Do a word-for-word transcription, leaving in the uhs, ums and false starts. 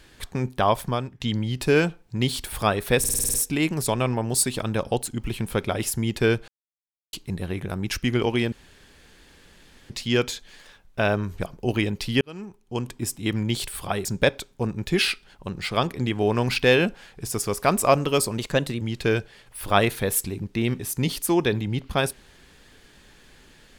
darf man die Miete nicht frei festlegen, sondern man muss sich an der ortsüblichen Vergleichsmiete, in der Regel am Mietspiegel orientiert, ähm, ja, orientieren und ist eben nicht frei. Ein Bett und ein Tisch und einen Schrank in die Wohnung stelle, ist das was ganz anderes und ich könnte die Miete frei festlegen. Dem ist nicht so, denn die Mietpreis